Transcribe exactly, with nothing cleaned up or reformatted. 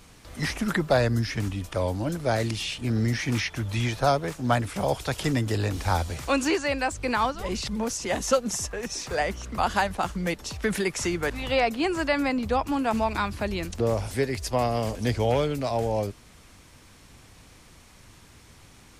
Ich drücke Bayern München die Daumen, weil ich in München studiert habe und meine Frau auch da kennengelernt habe. Und Sie sehen das genauso? Ich muss ja, sonst ist schlecht. Mach einfach mit. Ich bin flexibel. Wie reagieren Sie denn, wenn die Dortmunder morgen Abend verlieren? Da werde ich zwar nicht heulen, aber